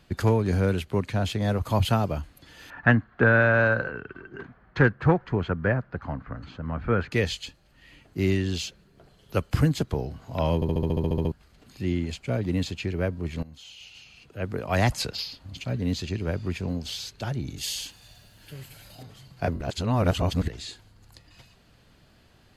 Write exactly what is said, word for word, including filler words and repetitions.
The call you heard is broadcasting out of Coffs Harbour. And uh, to talk to us about the conference, and my first guest is the principal of the Australian Institute of Aboriginal, I A T S S, Australian Institute of Aboriginal Studies.